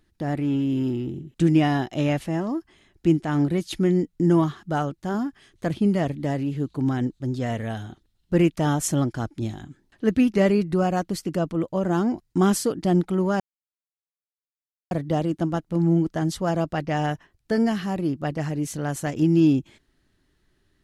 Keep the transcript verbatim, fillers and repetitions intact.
Dari dunia A F L, bintang Richmond Noah Balta terhindar dari hukuman penjara. Berita selengkapnya. Lebih dari dua ratus tiga puluh orang masuk dan keluar dari tempat pemungutan suara pada tengah hari pada hari Selasa ini.